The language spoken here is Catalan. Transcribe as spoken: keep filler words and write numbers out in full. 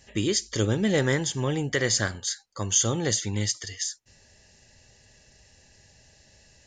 Al pis trobem elements molt interessants, com són les finestres.